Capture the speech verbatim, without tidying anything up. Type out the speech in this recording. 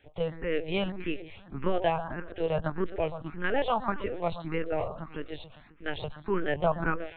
tych wielkich wodach, które do Wód Polskich należą, choć właściwie to, to przecież nasze wspólne dobro.